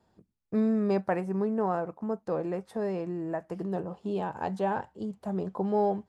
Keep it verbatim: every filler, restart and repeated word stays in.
Mm, Me parece muy innovador como todo el hecho de la tecnología allá y también como